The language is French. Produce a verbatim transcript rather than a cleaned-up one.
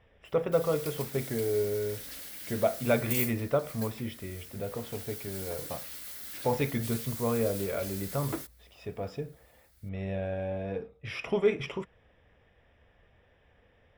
tout à fait d'accord avec toi sur le fait que, que bah, il a grillé les étapes. Moi aussi, j'étais, j'étais d'accord sur le fait que, bah, je pensais que Dustin Poirier allait, allait l'éteindre, ce qui s'est passé. Mais euh, je trouvais, je trouve